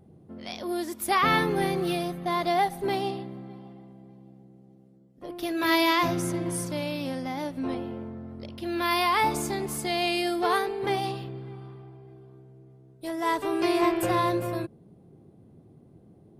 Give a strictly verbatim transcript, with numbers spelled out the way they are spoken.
There was a time when you thought of me. Look in my eyes and say you love me. Look in my eyes and say you want me. Your life only had time for me.